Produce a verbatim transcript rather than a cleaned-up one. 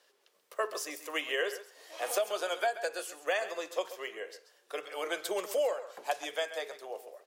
purposely three years, and some was an event that just randomly took three years. Could have, it would have been two and four had the event taken two or four.